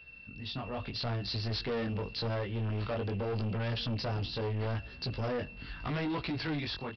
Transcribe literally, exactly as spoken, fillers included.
It's not rocket science, is this game, but uh, you know, you've got to be bold and brave sometimes to uh, to play it. I mean, looking through your squad,